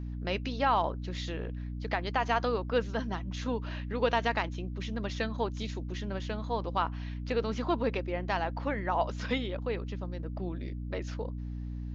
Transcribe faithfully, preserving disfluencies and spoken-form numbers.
没必要就是就感觉大家都有各自的难处，如果大家感情不是那么深厚，基础不是那么深厚的话，这个东西会不会给别人带来困扰，所以也会有这方面的顾虑。没错。